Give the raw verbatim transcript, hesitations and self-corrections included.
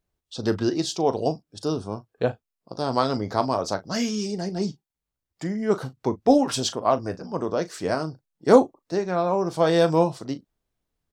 Så det er blevet et stort rum i stedet for. Ja. Og der har mange af mine kammerater sagt, nej, nej, nej, dyre på bol, så skal du aldrig med, det må du da ikke fjerne. Jo, det kan jeg love det for, at jeg må, fordi